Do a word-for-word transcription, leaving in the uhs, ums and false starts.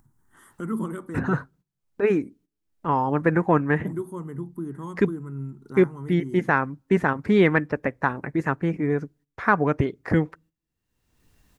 แล้วทุกคนก็เป็นเฮ้ยอ๋อมันเป็นทุกคนไหมเป็นทุกคนเป็นทุกปืนเพราะว่าคือปืนมันคือล้างมาไม่ปีดีปีสามปีสามพี่มันจะแตกต่างนะปีสามพี่คือภาพปกติคือ